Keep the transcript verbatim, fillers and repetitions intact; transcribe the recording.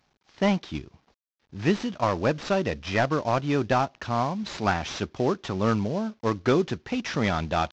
Thank you. Visit our website at jabberaudio dot com slash support to learn more, or go to patreon dot